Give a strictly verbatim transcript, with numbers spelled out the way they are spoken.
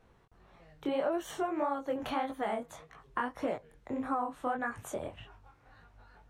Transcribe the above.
Dwi wrth fy modd yn cerdded ac yn hoff o natur.